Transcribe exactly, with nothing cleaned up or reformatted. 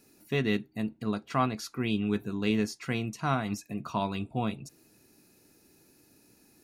Fitted an electronic screen with the latest train times and calling points.